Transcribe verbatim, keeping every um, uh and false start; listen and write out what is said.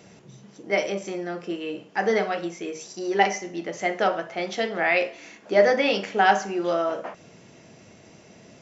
that as in okay other than what he says he likes to be the center of attention right the other day in class we were